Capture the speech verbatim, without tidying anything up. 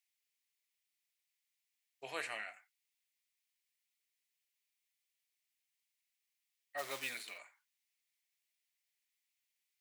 不会承认。二哥病死了。